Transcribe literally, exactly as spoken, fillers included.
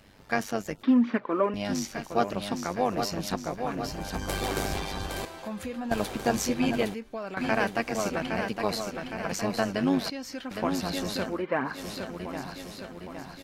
Casas de quince colonias y cuatro socavones en socavones en socavones. Confirman el Hospital Civil y el D I F Guadalajara ataques cibernéticos. Presentan denuncias y refuerzan su seguridad.